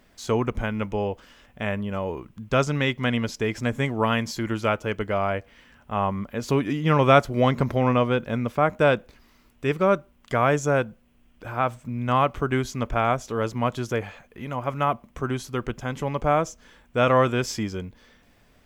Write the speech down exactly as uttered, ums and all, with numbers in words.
so dependable, and, you know, doesn't make many mistakes. And I think Ryan Suter's that type of guy. Um, and so, you know, that's one component of it. And the fact that they've got guys that have not produced in the past, or as much as they, you know, have not produced their potential in the past, that are this season.